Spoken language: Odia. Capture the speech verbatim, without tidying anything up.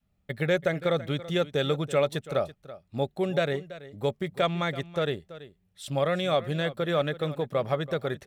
ହେଗଡେ ତାଙ୍କର ଦ୍ୱିତୀୟ ତେଲୁଗୁ ଚଳଚ୍ଚିତ୍ର 'ମୁକୁଣ୍ଡା'ରେ ଗୋପିକାମ୍ମା ଗୀତରେ ସ୍ମରଣୀୟ ଅଭିନୟ କରି ଅନେକଙ୍କୁ ପ୍ରଭାବିତ କରିଥିଲେ ।